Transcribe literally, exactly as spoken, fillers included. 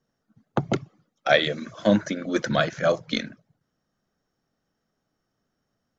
I am hunting with my falcon.